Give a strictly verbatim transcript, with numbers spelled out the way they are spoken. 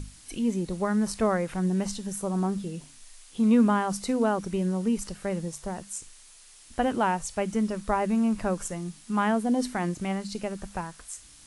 It's easy to worm the story from the mischievous little monkey. He knew Myles too well to be in the least afraid of his threats. But at last, by dint of bribing and coaxing, Myles and his friends managed to get at the facts,